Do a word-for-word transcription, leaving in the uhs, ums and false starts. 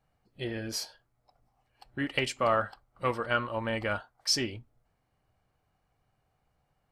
is root h bar over m omega xi.